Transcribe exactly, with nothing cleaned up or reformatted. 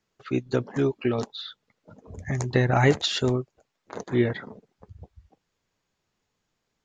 with the blue clothes, and their eyes showed fear.